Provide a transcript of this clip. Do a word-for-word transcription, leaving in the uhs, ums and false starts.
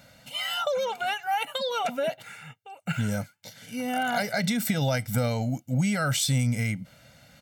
A little bit, right? A little bit. Yeah. Yeah. I, I do feel like, though, we are seeing a